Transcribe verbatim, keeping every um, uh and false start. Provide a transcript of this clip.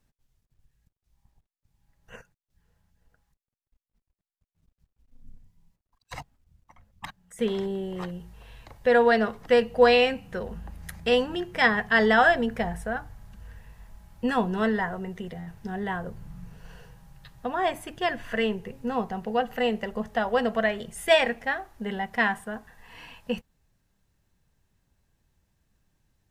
Sí, pero bueno, te cuento. En mi casa, al lado de mi casa, no, no al lado, mentira, no al lado. Vamos a decir que al frente, no, tampoco al frente, al costado, bueno, por ahí, cerca de la casa,